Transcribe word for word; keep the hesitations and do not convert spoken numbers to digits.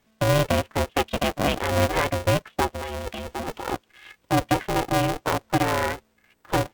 three-day consecutive night. And we've had weeks of mine getting full. So definitely I'll put a